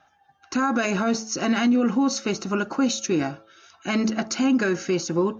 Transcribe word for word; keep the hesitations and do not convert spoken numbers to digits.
Tarbes hosts an annual horse festival, Equestria, and a tango festival,